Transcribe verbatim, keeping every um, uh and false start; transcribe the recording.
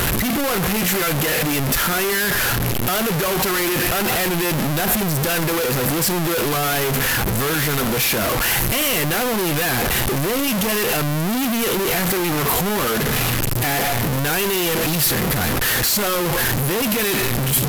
People on Patreon get the entire, unadulterated, unedited, nothing's done to it, it's like listening to it live version of the show. And not only that, they get it immediately after we record at nine a.m. Eastern time. So they get it